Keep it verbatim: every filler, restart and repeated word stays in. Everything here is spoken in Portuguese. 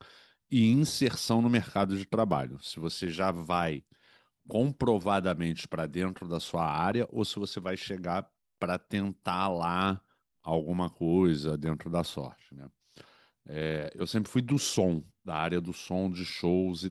e inserção no mercado de trabalho. Se você já vai comprovadamente para dentro da sua área ou se você vai chegar para tentar lá alguma coisa dentro da sorte, né? É, eu sempre fui do som, da área do som, de shows e